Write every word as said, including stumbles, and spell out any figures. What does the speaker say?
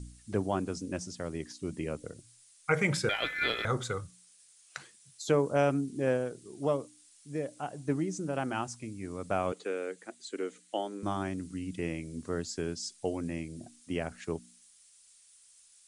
the one doesn't necessarily exclude the other. I think so. I hope so. So, um, uh, well, the uh, the reason that I'm asking you about uh, sort of online reading versus owning the actual